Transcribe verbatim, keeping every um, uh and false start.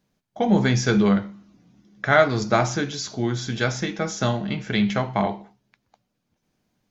Como vencedor, Carlos dá seu discurso de aceitação em frente ao palco.